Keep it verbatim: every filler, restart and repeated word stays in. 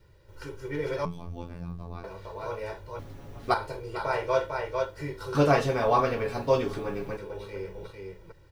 คือคือพี่เมย์ไม่ต้องขอโทษนะครับแต่ว่าแต่ว่าตอนนี้ตอนหลังจากนี้ไปก็ไปก็คือเข้าใจใช่ไหมว่ามันยังเป็นขั้นต้นอยู่คือมันยังมันยังโอเคโอเค